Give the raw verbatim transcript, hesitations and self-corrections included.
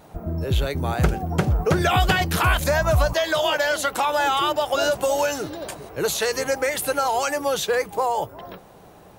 Det er så ikke mig, men... Nu lukker I kraftedeme for den lort, ellers så kommer jeg op og rydder bålen. Eller sæt i det mindste noget ordentligt musik på.